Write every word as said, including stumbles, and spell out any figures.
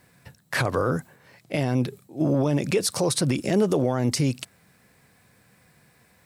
cover. And when it gets close to the end of the warranty,